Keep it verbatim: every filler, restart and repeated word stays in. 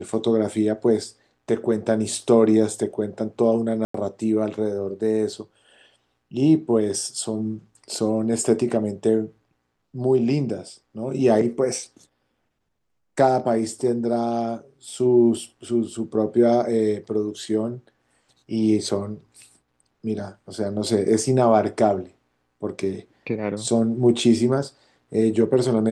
de fotografía, pues te cuentan historias, te cuentan toda una narrativa alrededor de eso y pues son, son estéticamente muy lindas, ¿no? Y ahí pues cada país tendrá sus- su, su propia eh, producción y son, mira, o sea, no sé, es inabarcable porque Claro. son muchísimas. Eh, yo personalmente